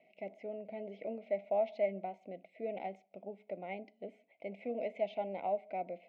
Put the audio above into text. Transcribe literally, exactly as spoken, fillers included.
Applikationen können sich ungefähr vorstellen, was mit Führen als Beruf gemeint ist. Denn Führung ist ja schon eine Aufgabe